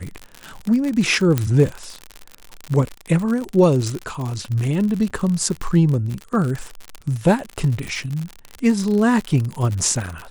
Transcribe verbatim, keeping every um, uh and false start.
we may be sure of this: whatever it was that caused man to become supreme on the earth, that condition is lacking on Sanath.